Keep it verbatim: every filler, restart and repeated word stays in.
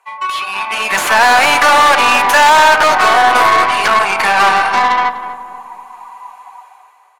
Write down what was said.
君が最後にいた